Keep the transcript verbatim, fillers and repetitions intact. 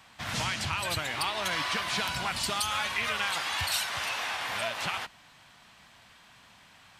Finds Holiday. Holiday jump shot left side, in and out. Uh, top.